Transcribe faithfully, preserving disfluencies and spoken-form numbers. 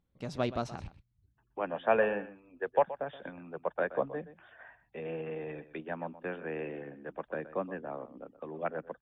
que es vai pasar? Bueno, salen de Portas, en, de Porta de Conde, eh, pilla montes de, de Porta de Conde, do, do lugar de Porta